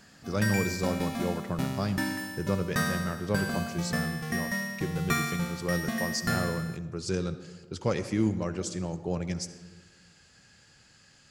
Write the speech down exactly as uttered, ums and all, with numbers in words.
Because I know this is all going to be overturned in time. They've done a bit in Denmark, there's other countries, um, you know, giving the middle finger as well, like Bolsonaro in, in Brazil, and there's quite a few who are just, you know, going against